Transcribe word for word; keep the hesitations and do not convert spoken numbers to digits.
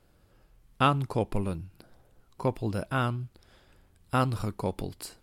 Aankoppelen, koppelde aan, aangekoppeld.